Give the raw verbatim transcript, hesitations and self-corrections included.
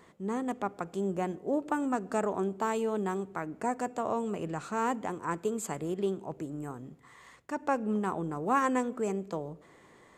na napapakinggan upang magkaroon tayo ng pagkakataong mailahad ang ating sariling opinyon. Kapag naunawaan ang kwento,